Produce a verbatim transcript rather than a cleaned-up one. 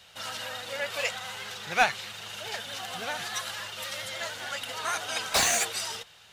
Where do I put it? In the back. Where? In the back.